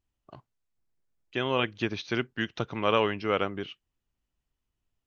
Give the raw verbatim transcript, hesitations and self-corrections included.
Genel olarak geliştirip büyük takımlara oyuncu veren bir